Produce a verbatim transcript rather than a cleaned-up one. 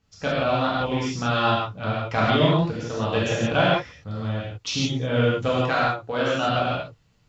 Paralelná polis má uh, kamión, ktorý sa volá Decentra, čím, uh, veľká pojazdná